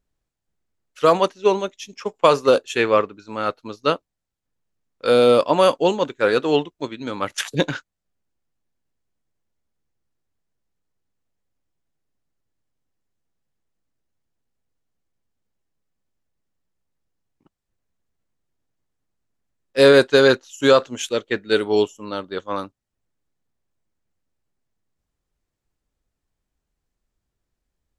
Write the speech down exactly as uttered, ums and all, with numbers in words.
Travmatize olmak için çok fazla şey vardı bizim hayatımızda. Ee, ama olmadık her ya da olduk mu bilmiyorum artık. Evet, evet, suya atmışlar kedileri boğulsunlar diye falan.